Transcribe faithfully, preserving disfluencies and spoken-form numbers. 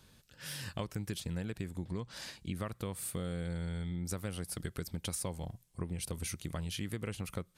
Autentycznie, najlepiej w Google i warto w, e, zawężać sobie, powiedzmy, czasowo również to wyszukiwanie, czyli wybrać na przykład